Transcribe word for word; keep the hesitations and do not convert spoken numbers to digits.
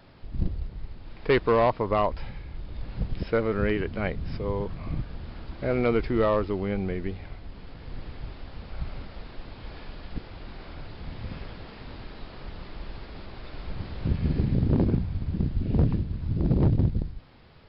taper off about seven or eight at night. So and another two hours of wind maybe.